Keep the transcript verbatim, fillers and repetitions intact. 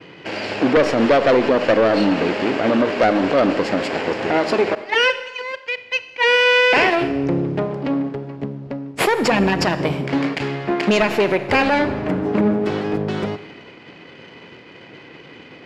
उद्या संध्याकाळी किंवा परवा मुंबई येतील आणि मग त्यानंतर अंत्यसंस्कार होतील. सॉरी सब जानना चाहते हैं मेरा फेवरेट कलर.